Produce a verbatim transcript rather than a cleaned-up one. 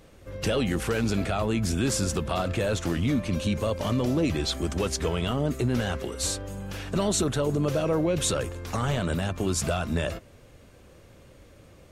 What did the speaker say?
Tell your friends and colleagues this is the podcast where you can keep up on the latest with what's going on in Annapolis. And also tell them about our website, eye on annapolis dot net.